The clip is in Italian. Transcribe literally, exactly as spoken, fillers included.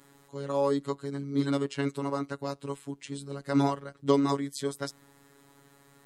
eroico che nel millenovecentonovantaquattro fu ucciso dalla camorra, Don Maurizio sta